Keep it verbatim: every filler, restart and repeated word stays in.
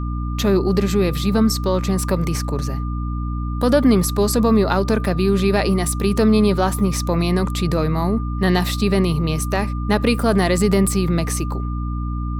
čo ju udržuje v živom spoločenskom diskurze. Podobným spôsobom ju autorka využíva i na sprítomnenie vlastných spomienok či dojmov na navštívených miestach, napríklad na rezidencii v Mexiku.